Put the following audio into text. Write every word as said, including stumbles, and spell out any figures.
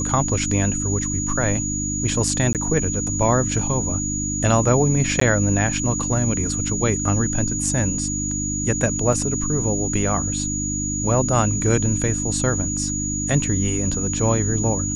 accomplish the end for which we pray, we shall stand acquitted at the bar of Jehovah, and although we may share in the national calamities which await unrepented sins, yet that blessed approval will be ours. Well done, good and faithful servants. Enter ye into the joy of your Lord.